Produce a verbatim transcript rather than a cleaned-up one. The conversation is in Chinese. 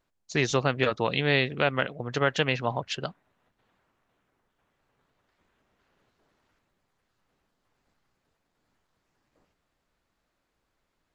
自己做饭比较多，因为外面我们这边真没什么好吃的。